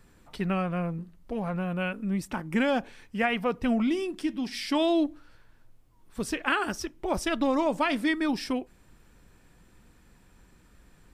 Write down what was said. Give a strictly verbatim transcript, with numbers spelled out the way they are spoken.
aqui na, na, porra, na, na, no Instagram, e aí vai ter um link do show. Você, ah, você, pô, você adorou? Vai ver meu show.